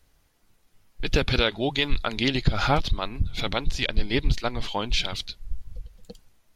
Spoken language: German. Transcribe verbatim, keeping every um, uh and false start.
Mit der Pädagogin Angelika Hartmann verband sie eine lebenslange Freundschaft.